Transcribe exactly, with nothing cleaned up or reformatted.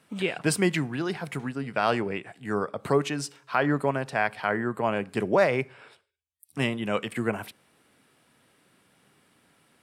Yeah. This made you really have to really evaluate your approaches, how you're going to attack, how you're going to get away, and, you know, if you're going to have to